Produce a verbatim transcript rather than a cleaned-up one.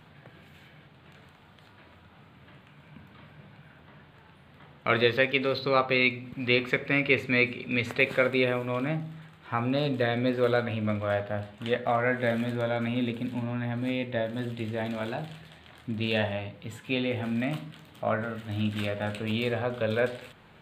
और जैसा कि दोस्तों आप एक देख सकते हैं कि इसमें एक मिस्टेक कर दिया है उन्होंने। हमने डैमेज वाला नहीं मंगवाया था, ये ऑर्डर डैमेज वाला नहीं, लेकिन उन्होंने हमें ये डैमेज डिज़ाइन वाला दिया है, इसके लिए हमने ऑर्डर नहीं किया था। तो ये रहा गलत